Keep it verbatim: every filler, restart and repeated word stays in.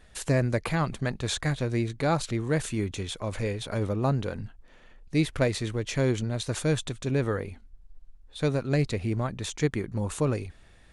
Then the Count meant to scatter these ghastly refuges of his over London. These places were chosen as the first of delivery, so that later he might distribute more fully.